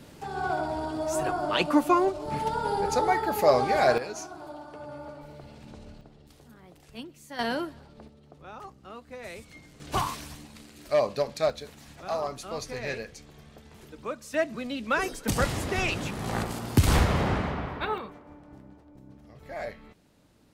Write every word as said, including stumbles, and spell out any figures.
Is it a microphone? It's a microphone, yeah, it is. I think so. Well, okay. Oh, don't touch it. Well, oh, I'm supposed okay. to hit it. The book said we need mics to prep the stage. Oh. Okay.